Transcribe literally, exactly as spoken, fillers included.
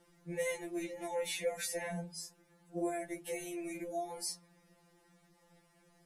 Men will nourish your sands, where the game will once